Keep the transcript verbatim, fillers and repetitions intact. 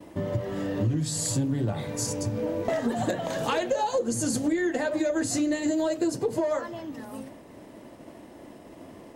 Loose and relaxed. I know, this is weird. Have you ever seen anything like this before?